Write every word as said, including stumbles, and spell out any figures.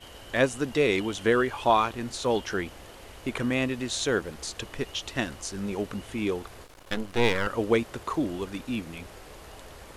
As the day was very hot and sultry, he commanded his servants to pitch tents in the open field, and there await the cool of the evening.